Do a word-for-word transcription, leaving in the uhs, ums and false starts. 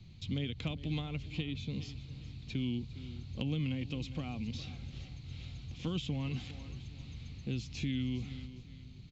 It's made a couple modifications to eliminate those problems. The first one is to